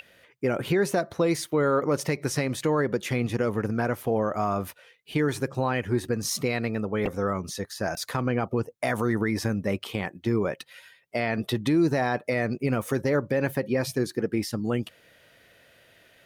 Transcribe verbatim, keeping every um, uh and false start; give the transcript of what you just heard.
you know, here's that place where let's take the same story, but change it over to the metaphor of here's the client who's been standing in the way of their own success, coming up with every reason they can't do it. And to do that, and, you know, for their benefit, yes, there's going to be some link